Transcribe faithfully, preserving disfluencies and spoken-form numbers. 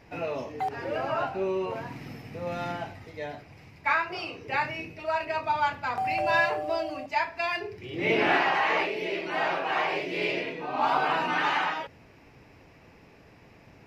Satu, dua, tiga. Kami dari keluarga Pak Warta Prima mengucapkan minal aidin wal faizin, mohon maaf.